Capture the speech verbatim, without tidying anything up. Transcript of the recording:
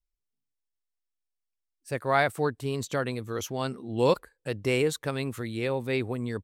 Zechariah fourteen, starting at verse one, look, a day is coming for Yehovah when your